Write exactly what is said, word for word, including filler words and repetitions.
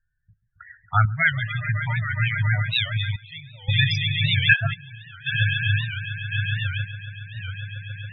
I'm very much looking forward to playing with Harry Series.